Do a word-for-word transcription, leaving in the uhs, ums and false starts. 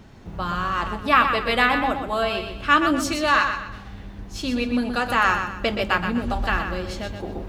บ้าทุกอย่างเป็นไปได้หมดเว้ยถ้ามึงเชื่อชีวิตมึงก็จะเป็นไปตามที่มึงต้องการเว้ยเชื่อกู